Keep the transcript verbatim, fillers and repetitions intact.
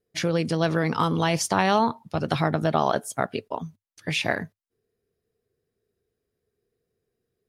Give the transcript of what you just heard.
truly delivering on lifestyle, but at the heart of it all, it's our people, for sure.